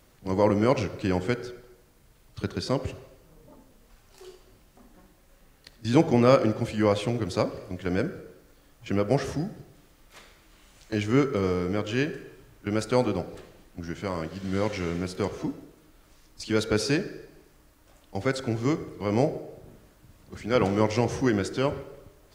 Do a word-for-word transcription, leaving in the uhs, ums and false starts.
On va voir le merge, qui est en fait très très simple. Disons qu'on a une configuration comme ça, donc la même. J'ai ma branche foo, et je veux euh, merger le master dedans. Donc je vais faire un git merge master foo. Ce qui va se passer, en fait, ce qu'on veut vraiment, au final, en mergeant foo et master,